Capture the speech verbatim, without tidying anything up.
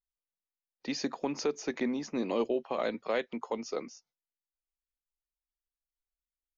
Diese Grundsätze genießen in Europa einen breiten Konsens.